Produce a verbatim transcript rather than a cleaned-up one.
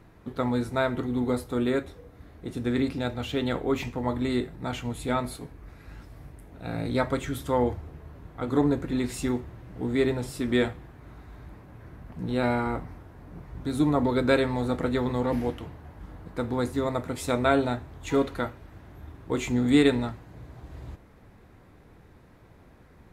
Будто мы знаем друг друга сто лет. Эти доверительные отношения очень помогли нашему сеансу. Я почувствовал огромный прилив сил, уверенность в себе. Я безумно благодарен ему за проделанную работу. Это было сделано профессионально, четко, очень уверенно.